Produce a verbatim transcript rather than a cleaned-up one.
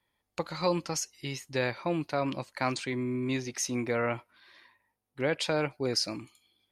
Pocahontas is the hometown of country music singer Gretchen Wilson.